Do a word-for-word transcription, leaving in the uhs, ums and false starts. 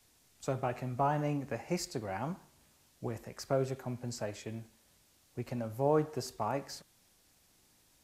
So by combining the histogram with exposure compensation, we can avoid the spikes